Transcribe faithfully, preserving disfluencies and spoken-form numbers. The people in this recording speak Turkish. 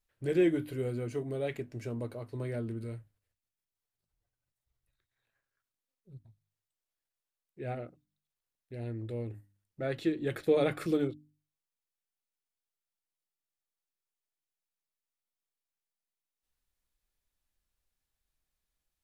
Nereye götürüyor acaba? Çok merak ettim şu an. Bak aklıma geldi bir daha. Ya yani doğru. Belki yakıt olarak kullanıyoruz.